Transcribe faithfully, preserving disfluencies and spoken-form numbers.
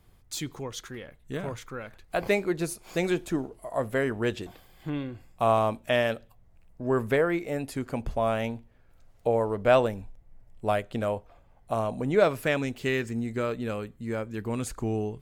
to course correct. Yeah. Course correct. I think we're just things are too are very rigid, hmm. um, and we're very into complying or rebelling. Like you know, um, when you have a family and kids, and you go, you know, you have you're going to school,